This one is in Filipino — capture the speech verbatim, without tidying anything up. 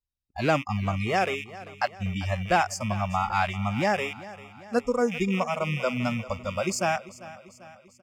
alam ang mangyayari at hindi handa sa mga maaaring mangyari, natural ding makaramdam ng pagkabalisa